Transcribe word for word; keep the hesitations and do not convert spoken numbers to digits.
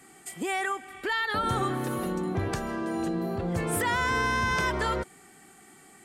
Nie rób planów.